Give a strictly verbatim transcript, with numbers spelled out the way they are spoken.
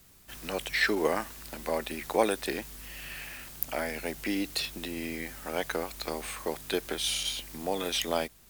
not sure about the quality, I repeat the record of Gort Tippes Mollis like